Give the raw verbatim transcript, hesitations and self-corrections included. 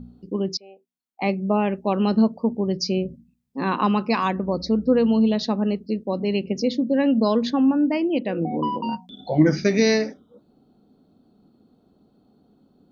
করেছে, একবার কর্মাধ্যক্ষ করেছে, আমাকে আট বছর ধরে মহিলা সভানেত্রীর পদে রেখেছে। সুতরাং দল সম্মান দেয়নি এটা আমি বলবো না। কংগ্রেস থেকে